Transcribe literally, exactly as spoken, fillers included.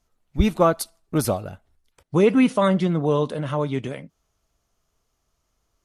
We've got Rosala. Where do we find you in the world and how are you doing?